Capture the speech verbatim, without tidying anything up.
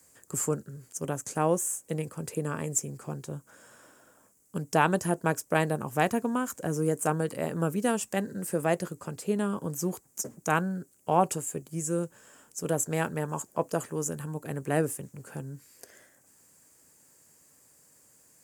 gefunden, sodass Klaus in den Container einziehen konnte. Und damit hat Max Bryan dann auch weitergemacht. Also jetzt sammelt er immer wieder Spenden für weitere Container und sucht dann Orte für diese, sodass mehr und mehr Obdachlose in Hamburg eine Bleibe finden können.